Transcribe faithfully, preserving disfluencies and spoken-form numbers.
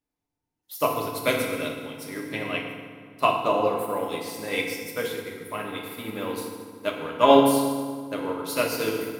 Stuff was expensive at that point, so you're paying, like, top dollar for all these snakes, especially if you could find any females that were adults, that were recessive.